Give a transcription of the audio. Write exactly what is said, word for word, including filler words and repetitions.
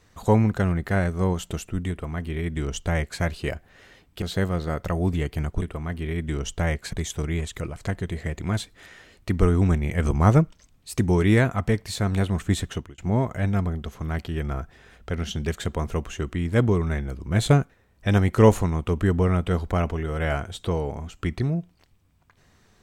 Ερχόμουν κανονικά εδώ στο στούντιο του Amagi Radio στα Εξάρχεια και σας έβαζα τραγούδια και να ακούτε το Amagi Radio στα εξ ιστορίες και όλα αυτά και ό,τι είχα ετοιμάσει την προηγούμενη εβδομάδα. Στην πορεία απέκτησα μιας μορφής εξοπλισμό, ένα μαγνητοφωνάκι για να παίρνω συνεντεύξεις από ανθρώπους οι οποίοι δεν μπορούν να είναι εδώ μέσα, ένα μικρόφωνο το οποίο μπορώ να το έχω πάρα πολύ ωραία στο σπίτι μου